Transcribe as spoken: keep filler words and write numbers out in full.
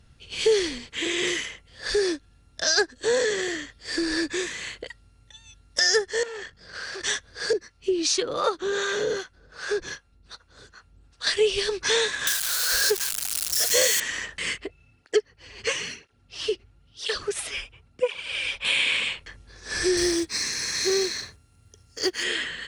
Isho, Mariyam, യൗസേപ്പേ.